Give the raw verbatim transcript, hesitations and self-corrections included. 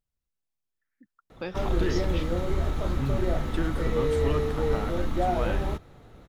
会好一对，些。是，嗯，就是可能除了卡卡之外，